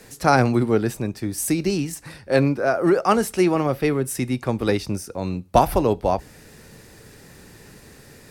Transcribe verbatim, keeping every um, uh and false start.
This time we were listening to C Ds, and uh, re- honestly, one of my favorite C D compilations on Buffalo Bob.